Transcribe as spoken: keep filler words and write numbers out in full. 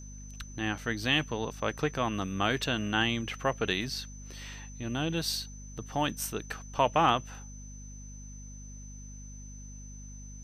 Now, for example, if I click on the motor named properties, you'll notice the points that pop up